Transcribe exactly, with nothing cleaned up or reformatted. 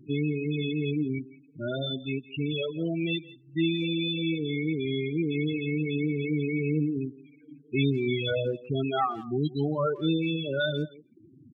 مالك يوم الدين إياك نعبد وإياك